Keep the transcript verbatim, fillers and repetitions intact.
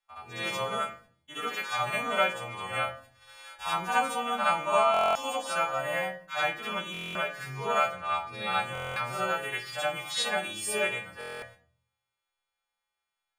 이거는 이렇게 강행을 할 정도면 방탄소년단과 소속사 간의 갈등을 이유할 근거라든가 아니면 당사자들의 주장이 확실하게 있어야 되는데